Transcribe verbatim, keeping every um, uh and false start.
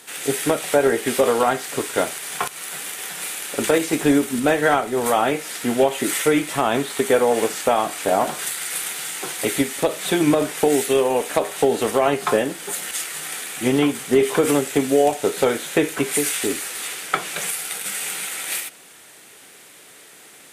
it's much better if you've got a rice cooker. And basically you measure out your rice, you wash it three times to get all the starch out. If you put two mugfuls or cupfuls of rice in, you need the equivalent in water, so it's fifty fifty.